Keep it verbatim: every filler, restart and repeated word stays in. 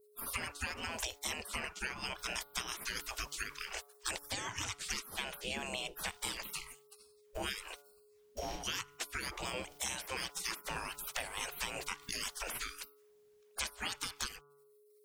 and the problem, the infinite problem, and the philosophical problem. And here are the questions you need to answer. One, what problem is my customer experiencing that I can solve? Just write that down.